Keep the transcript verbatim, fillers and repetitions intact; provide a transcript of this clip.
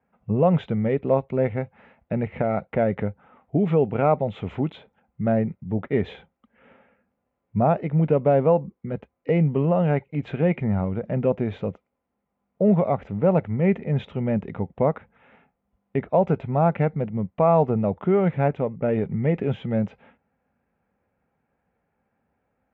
langs de meetlat leggen en ik ga kijken hoeveel Brabantse voet mijn boek is. Maar ik moet daarbij wel met één belangrijk iets rekening houden en dat is dat ongeacht welk meetinstrument ik ook pak, ik altijd te maken heb met een bepaalde nauwkeurigheid waarbij het meetinstrument